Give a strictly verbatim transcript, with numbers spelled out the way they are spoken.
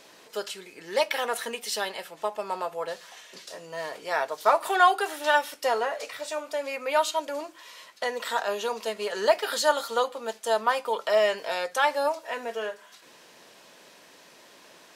Dat jullie lekker aan het genieten zijn en van papa en mama worden. En uh, ja, dat wou ik gewoon ook even vertellen. Ik ga zo meteen weer mijn jas aan doen. En ik ga uh, zo meteen weer lekker gezellig lopen met uh, Michael en uh, Tygo. En met de...